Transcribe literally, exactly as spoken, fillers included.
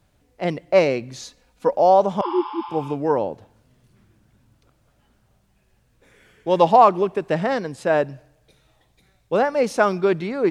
and eggs for all the hungry people of the world. Well, the hog looked at the hen and said, well, that may sound good to you.